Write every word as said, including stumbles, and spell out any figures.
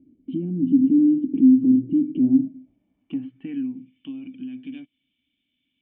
Tiam ĝi temis pri fortika kastelo por la grafo.